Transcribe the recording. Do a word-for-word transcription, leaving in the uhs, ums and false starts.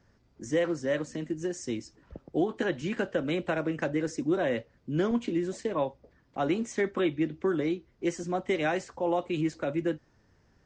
zero zero um um seis. Outra dica também para a brincadeira segura é: não utilize o cerol. Além de ser proibido por lei, esses materiais colocam em risco a vida